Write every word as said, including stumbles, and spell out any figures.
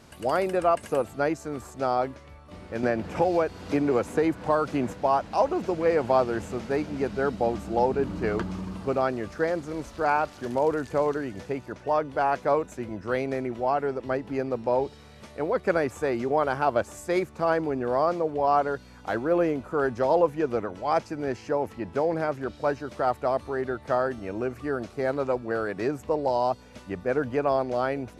wind it up so it's nice and snug, and then tow it into a safe parking spot out of the way of others so they can get their boats loaded too. Put on your transom straps, your motor toter, you can take your plug back out so you can drain any water that might be in the boat. And what can I say? You want to have a safe time when you're on the water. I really encourage all of you that are watching this show, if you don't have your Pleasure Craft operator card and you live here in Canada where it is the law, you better get online,